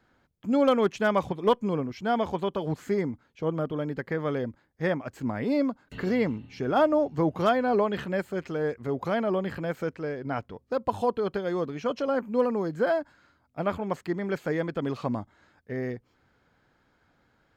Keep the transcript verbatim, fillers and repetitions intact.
תנו לנו את שני המחוזות, לא תנו לנו, שני המחוזות הרוסים, שעוד מעט אולי נתעכב עליהם, הם עצמאיים, קרים שלנו, ואוקראינה לא נכנסת, ל... ואוקראינה לא נכנסת לנאטו. זה פחות או יותר היו הדרישות שלהם, תנו לנו את זה, אנחנו מסכימים לסיים את המלחמה.